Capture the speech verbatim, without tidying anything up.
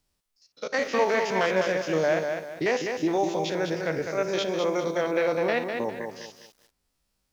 तो x होगा x minus x जो है यस ये वो फंक्शन है जिसका डिफरेंशिएशन करोगे तो क्या मिलेगा तुम्हें।